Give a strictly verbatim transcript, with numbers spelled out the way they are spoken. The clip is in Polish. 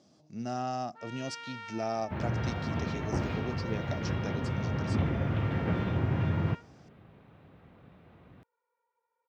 na wnioski dla praktyki takiego zwykłego człowieka, czyli tego, co nas interesuje.